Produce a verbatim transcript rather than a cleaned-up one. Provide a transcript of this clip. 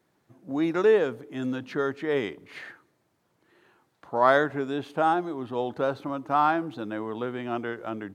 We live in the church age. Prior to this time, it was Old Testament times, and they were living under, under